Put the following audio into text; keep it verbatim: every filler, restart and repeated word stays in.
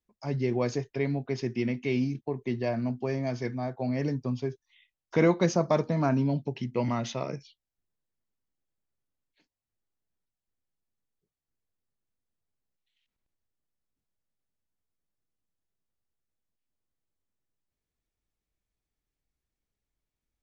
ah, llegó a ese extremo que se tiene que ir porque ya no pueden hacer nada con él. Entonces, creo que esa parte me anima un poquito más, ¿sabes?